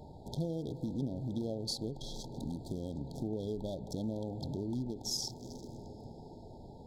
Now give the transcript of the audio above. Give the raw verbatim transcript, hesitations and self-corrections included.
code, if you, you know, you do have a switch, you can cool away that demo. I believe it's